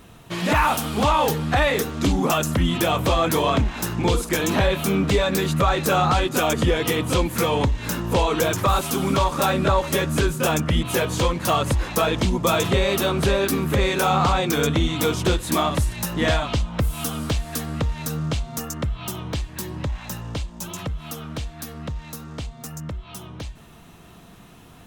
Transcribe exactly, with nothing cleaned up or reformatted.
Ja, wow, ey, du hast wieder verloren. Muskeln helfen dir nicht weiter, Alter, hier geht's um Flow. Vor Rap warst du noch ein Lauch, jetzt ist dein Bizeps schon krass, weil du bei jedem Silbenfehler eine Liegestütz machst, yeah.